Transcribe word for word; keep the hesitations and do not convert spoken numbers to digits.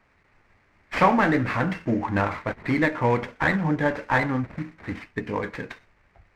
Schau mal im Handbuch nach, was Fehlercode hunderteinundsiebzig bedeutet.